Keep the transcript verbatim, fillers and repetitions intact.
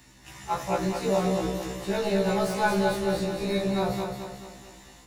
అప్పటి నుంచి వాళ్ళు నమస్కారం చేసుకుని శక్తి లేకుండా